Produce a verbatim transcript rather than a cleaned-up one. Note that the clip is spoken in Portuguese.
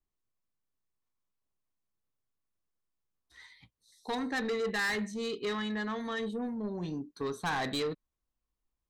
Contabilidade eu ainda não manjo muito, sabe? Eu